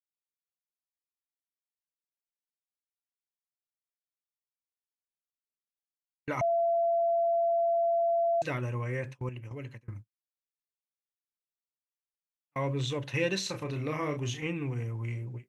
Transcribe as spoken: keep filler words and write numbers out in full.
لا، قصدي على روايات، هو اللي هو اللي كاتبها. اه بالظبط، هي لسه فاضل لها جزئين و... و...